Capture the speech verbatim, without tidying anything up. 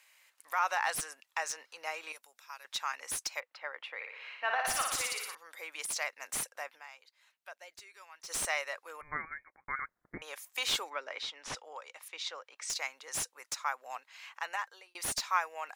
rather as, a, as an inalienable part of China's ter- territory. Now, that's not too different from previous statements that they've made, but they do go on to say that we will any official relations or official exchanges with Taiwan, and that leaves Taiwan